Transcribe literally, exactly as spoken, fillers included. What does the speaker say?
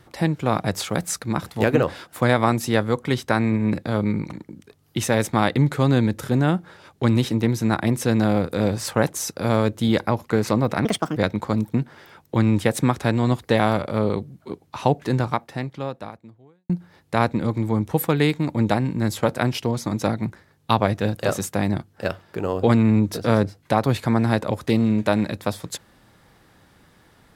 Händler als Threads gemacht wurden. Ja, genau. Vorher waren sie ja wirklich dann, ähm, ich sage jetzt mal, im Kernel mit drinne und nicht in dem Sinne einzelne äh, Threads, äh, die auch gesondert angesprochen werden konnten. Und jetzt macht halt nur noch der äh, Hauptinterrupt-Händler Daten holen, Daten irgendwo im Puffer legen und dann einen Thread anstoßen und sagen, arbeite, das ja. ist deine. Ja, genau. Und äh, dadurch kann man halt auch denen dann etwas verzögern.